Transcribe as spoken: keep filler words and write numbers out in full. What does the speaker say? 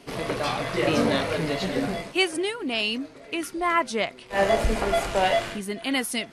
Be in that condition. His new name is Magic. Uh, this is his foot. He's an innocent